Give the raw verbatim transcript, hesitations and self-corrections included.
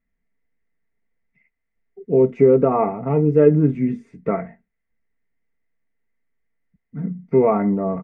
我觉得啊，它是在日据时代，不然呢？